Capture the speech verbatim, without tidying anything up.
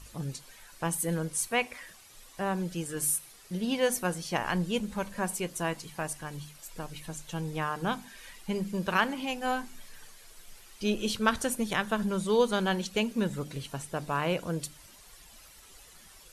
Und was Sinn und Zweck ähm, dieses Liedes, was ich ja an jedem Podcast jetzt seit, ich weiß gar nicht, glaube ich fast schon ein Jahr, ne, hinten dran hänge, die, ich mache das nicht einfach nur so, sondern ich denke mir wirklich was dabei und